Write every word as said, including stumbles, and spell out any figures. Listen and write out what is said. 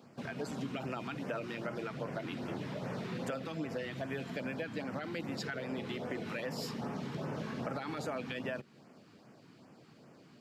Ada sejumlah nama di dalam yang kami laporkan itu. Contoh misalnya kandidat-kandidat yang ramai di sekarang ini di Pilpres. Pertama soal Ganjar